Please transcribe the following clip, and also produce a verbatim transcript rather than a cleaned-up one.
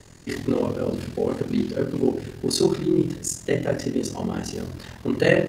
ich bin noch äh, vor der Leute, jemand, der so kleine Details sind wie ein Ameisen. Ja. Und der